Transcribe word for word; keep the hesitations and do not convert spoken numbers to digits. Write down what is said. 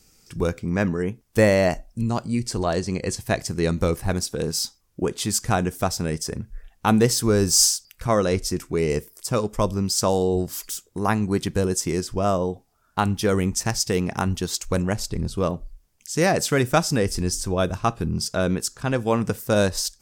working memory, they're not utilising it as effectively on both hemispheres, which is kind of fascinating. And this was correlated with total problem solved, language ability as well, and during testing and just when resting as well. So yeah, it's really fascinating as to why that happens. Um, it's kind of one of the first